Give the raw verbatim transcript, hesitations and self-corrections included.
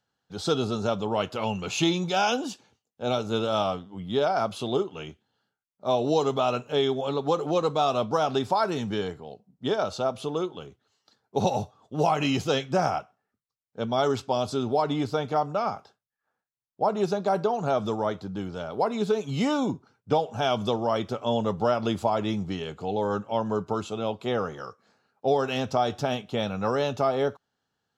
the citizens have the right to own machine guns? And I said, uh, yeah, absolutely. Uh, what about an A one? What, what about a Bradley fighting vehicle? Yes, absolutely. Well, why do you think that? And my response is, why do you think I'm not? Why do you think I don't have the right to do that? Why do you think you don't have the right to own a Bradley fighting vehicle or an armored personnel carrier or an anti-tank cannon or anti-aircraft?